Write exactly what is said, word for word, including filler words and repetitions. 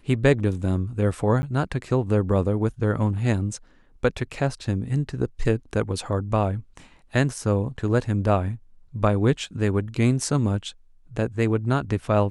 He begged of them, therefore, not to kill their brother with their own hands, but to cast him into the pit that was hard by, and so to let him die, by which they would gain so much that they would not defile